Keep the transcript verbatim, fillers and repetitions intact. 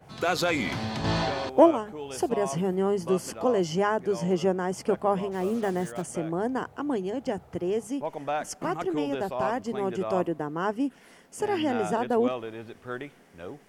Itajaí. Olá! Sobre as reuniões dos colegiados regionais que ocorrem ainda nesta semana, amanhã, dia treze, às quatro e meia da tarde, no auditório da MAVI, será realizada a